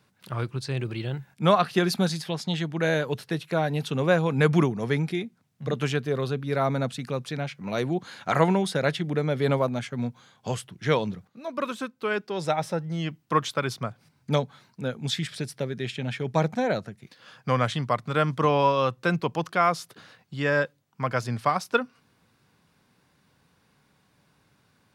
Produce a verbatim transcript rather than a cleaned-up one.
Ahoj kluci, dobrý den. No a chtěli jsme říct vlastně, že bude od teďka něco nového, nebudou novinky, protože ty rozebíráme například při našem liveu a rovnou se radši budeme věnovat našemu hostu. Že jo, Ondro? No, protože to je to zásadní, proč tady jsme. No, musíš představit ještě našeho partnera taky. No, naším partnerem pro tento podcast je magazín Faster.